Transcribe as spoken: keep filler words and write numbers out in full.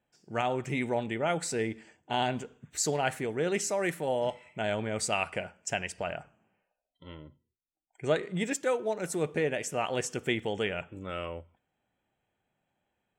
Rowdy Ronda Rousey, and someone I feel really sorry for, Naomi Osaka, tennis player. Because mm. like you just don't want her to appear next to that list of people, do you? No.